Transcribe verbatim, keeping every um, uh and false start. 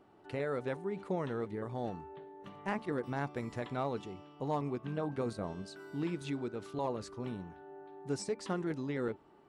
care of every corner of your home. Accurate mapping technology, along with no-go zones, leaves you with a flawless clean. The six hundred lira